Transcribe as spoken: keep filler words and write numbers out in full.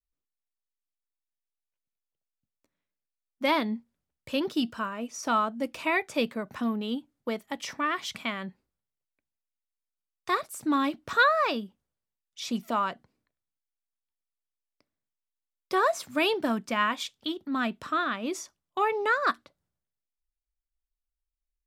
Then Pinkie Pie saw the caretaker pony with a trash can. "That's my pie," she thought. "Does Rainbow Dash eat my pies or not?"